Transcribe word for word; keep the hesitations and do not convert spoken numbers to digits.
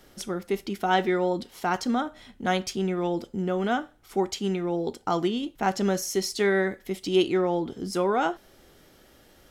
were fifty-five-year-old Fatima, nineteen-year-old Nona, fourteen-year-old Ali, Fatima's sister, fifty-eight-year-old Zora,